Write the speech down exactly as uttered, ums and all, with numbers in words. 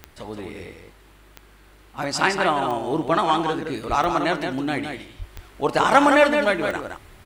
சகோதரி, அவன் சாயந்தரம் ஒரு பணம் வாங்குறதுக்கு ஒரு அரை மணி நேரத்துக்கு முன்னாடி ஒருத்தர் அரை மணி நேரத்துக்கு முன்னாடி வரான்.